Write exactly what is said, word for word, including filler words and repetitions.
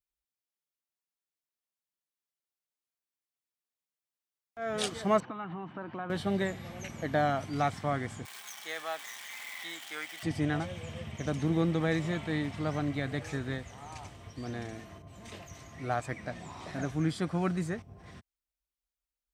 সমাজ কল্যাণ সংস্থার ক্লাবের সঙ্গে এটা লাশ পাওয়া গেছে। কে বা কি কেউ কিছু চিনে না, এটা দুর্গন্ধ বাইরেছে। তো এই ফুলাপান গিয়া দেখছে যে মানে লাশ একটা, এটা পুলিশকে খবর দিছে।